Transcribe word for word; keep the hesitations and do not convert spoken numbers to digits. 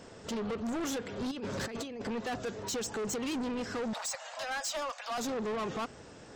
Климат Вуржик и хоккейный комментатор чешского телевидения Михаил Досик. Для начала предложила бы вам